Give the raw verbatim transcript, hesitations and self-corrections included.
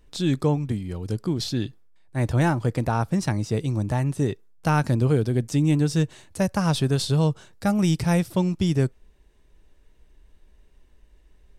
志工旅游的故事。那也同样会跟大家分享一些英文单字。大家可能都会有这个经验，就是在大学的时候刚离开封闭的